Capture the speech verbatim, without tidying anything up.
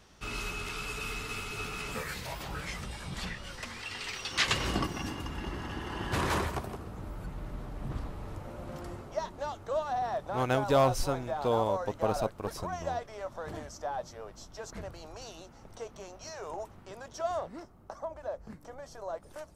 No, neudělal jsem to pod padesát procent. No.